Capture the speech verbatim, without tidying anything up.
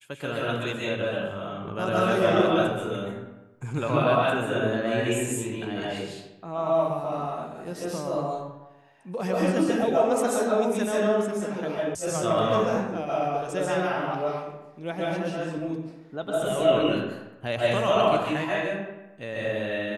مش فاكر كان فين امبارح ما بالك لو قعدت ملايين السنين عايش. اه يا اسطى هي مسلسل اول مثلا مية سنه مسلسل حلو بس رسائل عن الواحد مش لازم يموت. لا بس اقول لك هيخترعوا اكيد حاجه